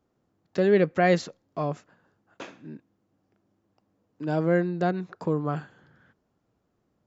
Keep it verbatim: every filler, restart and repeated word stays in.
tell me the price of Navratan Korma